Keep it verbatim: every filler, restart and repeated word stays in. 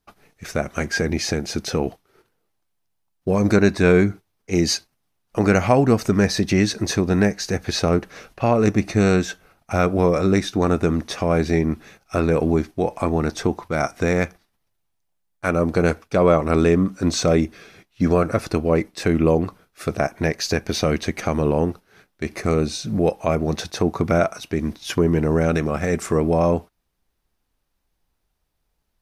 if that makes any sense at all. What I'm going to do is I'm going to hold off the messages until the next episode, partly because, uh, well, at least one of them ties in a little with what I want to talk about there. And I'm going to go out on a limb and say you won't have to wait too long for that next episode to come along, because what I want to talk about has been swimming around in my head for a while.